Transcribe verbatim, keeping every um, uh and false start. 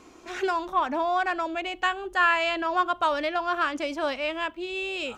น้องขอโทษนะน้องไม่ได้ตั้งใจน้องวางกระเป๋าไว้ในโรงอาหารเฉยๆเองอะพี่